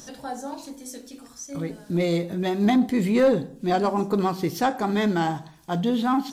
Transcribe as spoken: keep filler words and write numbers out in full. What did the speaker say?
trois ans, c'était ce petit corset. Oui, euh... mais, mais même plus vieux. Mais alors on commençait ça quand même à, à deux ans.